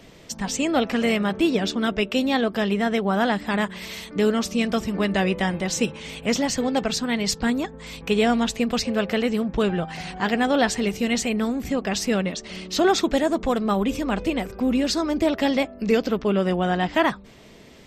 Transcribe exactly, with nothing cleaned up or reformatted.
Está siendo alcalde de Matillas, una pequeña localidad de Guadalajara de unos ciento cincuenta habitantes. Sí, es la segunda persona en España que lleva más tiempo siendo alcalde de un pueblo. Ha ganado las elecciones en once ocasiones, solo superado por Mauricio Martínez, curiosamente alcalde de otro pueblo de Guadalajara.